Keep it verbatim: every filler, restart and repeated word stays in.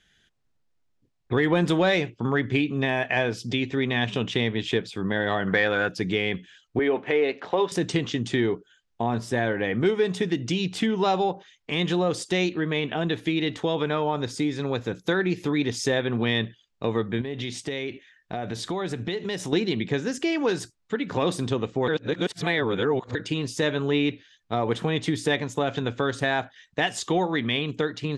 Three wins away from repeating as D three national championships for Mary Hardin Baylor. That's a game we will pay close attention to on Saturday. Move into the D two level. Angelo State remained undefeated, twelve and oh on the season with a thirty-three to seven win over Bemidji State. Uh, the score is a bit misleading because this game was pretty close until the fourth. The good Mayor were there, thirteen seven lead uh, with twenty-two seconds left in the first half. That score remained thirteen